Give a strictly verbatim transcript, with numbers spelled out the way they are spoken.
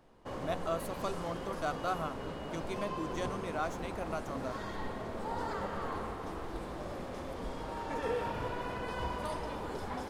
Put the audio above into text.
ਮੈਂ ਅਸਫਲ ਹੋਣ ਤੋਂ ਡਰਦਾ ਹਾਂ ਕਿਉਂਕਿ ਮੈਂ ਦੂਜਿਆਂ ਨੂੰ ਨਿਰਾਸ਼ ਨਹੀਂ ਕਰਨਾ ਚਾਹੁੰਦਾ।